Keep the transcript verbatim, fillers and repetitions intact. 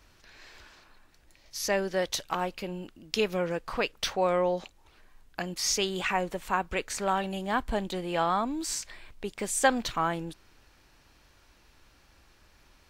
so that I can give her a quick twirl and see how the fabric's lining up under the arms, because sometimes